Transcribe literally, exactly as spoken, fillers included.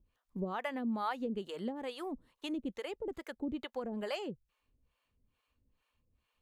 வார்டனம்மா எங்க எல்லாரையும் இன்னைக்கு திரைப்படத்துக்கு கூட்டிட்டு போறாங்களே.